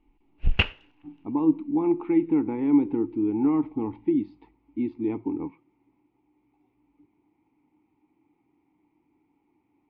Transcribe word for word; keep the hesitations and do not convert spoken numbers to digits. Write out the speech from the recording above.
About one crater diameter to the north-northeast is Lyapunov.